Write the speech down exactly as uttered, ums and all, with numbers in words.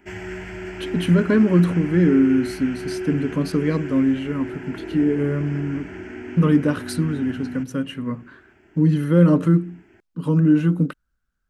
Tu, tu vas quand même retrouver euh, ce, ce système de points de sauvegarde dans les jeux un peu compliqués, euh, dans les Dark Souls ou les choses comme ça, tu vois, où ils veulent un peu rendre le jeu compliqué.